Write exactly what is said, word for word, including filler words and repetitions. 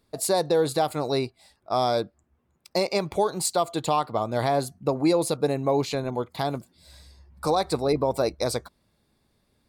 That said, there is definitely uh, important stuff to talk about, and there has the wheels have been in motion, and we're kind of collectively, both like as a